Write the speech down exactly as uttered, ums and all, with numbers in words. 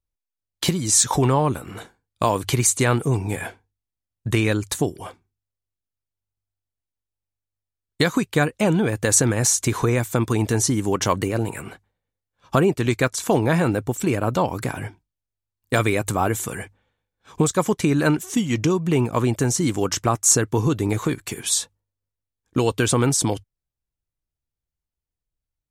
Krisjournalen av Christian Unge, del två. Jag skickar ännu ett sms till chefen på intensivvårdsavdelningen. Har inte lyckats fånga henne på flera dagar. Jag vet varför. Hon ska få till en fyrdubbling av intensivvårdsplatser på Huddinge sjukhus. Låter som en smått.